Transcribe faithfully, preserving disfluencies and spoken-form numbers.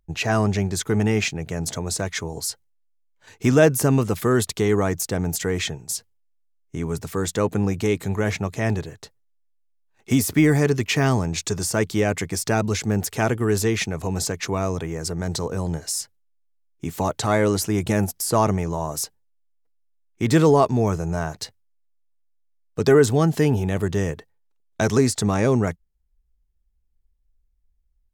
and challenging discrimination against homosexuals. He led some of the first gay rights demonstrations. He was the first openly gay congressional candidate. He spearheaded the challenge to the psychiatric establishment's categorization of homosexuality as a mental illness. He fought tirelessly against sodomy laws. He did a lot more than that. But there is one thing he never did, at least to my own recollection.